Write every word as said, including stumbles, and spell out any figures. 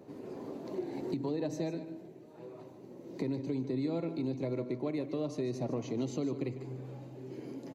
y poder hacer que nuestro interior y nuestra agropecuaria toda se desarrolle, no solo crezca.